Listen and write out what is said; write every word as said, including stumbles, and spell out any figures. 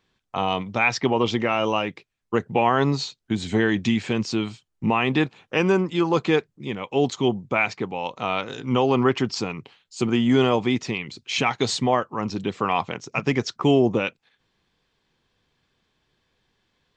Um, basketball, there's a guy like Rick Barnes, who's very defensive minded. And then you look at, you know, old school basketball, uh, Nolan Richardson, some of the U N L V teams, Shaka Smart runs a different offense. I think it's cool that